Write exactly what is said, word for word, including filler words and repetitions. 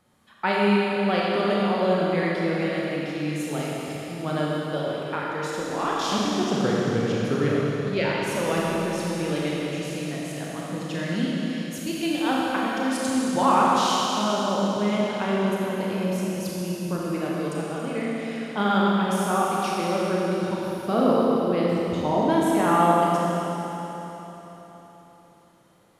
I like Bowman Gala and Barry Keoghan. I think he's like one of the like actors to watch. I think that's a great prediction for real. Yeah, so I think this will be like an interesting next step on his journey. Speaking of actors to watch, uh, when I was at the A M C this week for a movie that we will talk about later, um, I saw a trailer for a movie called Foe with Paul Mescal and